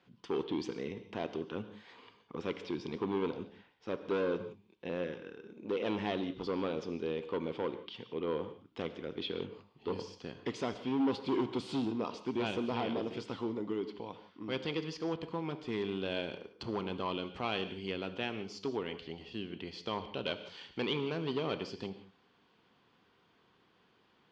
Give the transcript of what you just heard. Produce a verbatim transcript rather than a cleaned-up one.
tvåtusen i tätorten och sextusen i kommunen. Så att eh, det är en helg på sommaren som det kommer folk, och då tänkte vi att vi kör då. Exakt, för vi måste ju ut och synas. Det är det Nej, som den här manifestationen går ut på. Mm. Och jag tänker att vi ska återkomma till eh, Tornedalen Pride och hela den storyn kring hur det startade. Men innan vi gör det så tänkte